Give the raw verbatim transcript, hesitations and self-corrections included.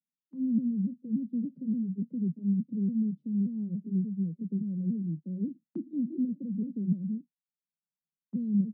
Mm, no me gustó mucho ese camino porque yo también creo mucho en la filosofía que tenía la abuelita de, de nuestro personaje. Y además